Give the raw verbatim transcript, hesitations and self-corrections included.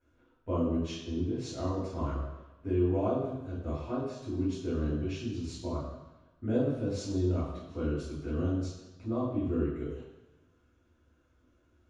by which, in this our time, they arrive at the height to which their ambitions aspire, manifestly enough declares that their ends cannot be very good.